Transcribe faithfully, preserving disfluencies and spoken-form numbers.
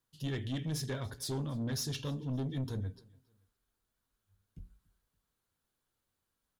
die Ergebnisse der Aktion am Messestand und im Internet.